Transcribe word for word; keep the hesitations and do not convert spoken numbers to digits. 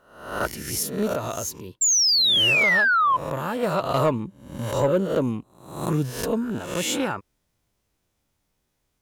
अतिविस्मितः अस्मि यतः प्रायः अहं भवन्तं क्रुद्धं न पश्यामि।